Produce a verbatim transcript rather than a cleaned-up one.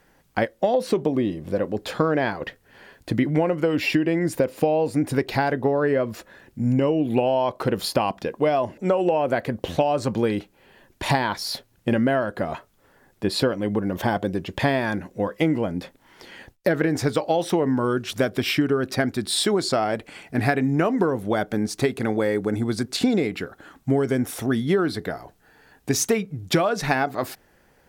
I also believe that it will turn out to be one of those shootings that falls into the category of no law could have stopped it. Well, no law that could plausibly pass in America. This certainly wouldn't have happened in Japan or England. Evidence has also emerged that the shooter attempted suicide and had a number of weapons taken away when he was a teenager, more than three years ago. The state does have a